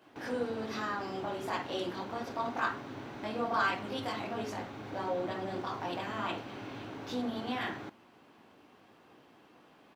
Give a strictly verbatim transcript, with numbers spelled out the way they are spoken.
คือทางบริษัทเองเขาก็จะต้องปรับนโยบายเพื่อที่จะให้บริษัทเราดำเนินต่อไปได้ทีนี้เนี่ย